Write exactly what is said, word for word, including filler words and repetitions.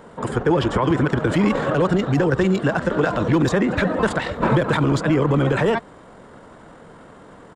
في التواجد في عضويه المكتب التنفيذي الوطني بدورتين لا اكثر ولا اقل. اليوم الناس هذه تحب تفتح باب تحمل المسؤوليه وربما مدى الحياه.